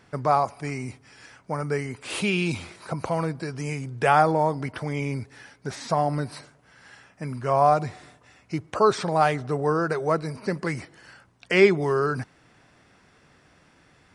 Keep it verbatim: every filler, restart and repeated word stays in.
about the one of the key components of the dialogue between the psalmist and God. He personalized the word. It wasn't simply a word.